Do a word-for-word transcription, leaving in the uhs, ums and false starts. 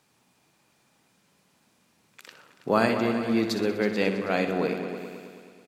Why didn't you deliver them right away?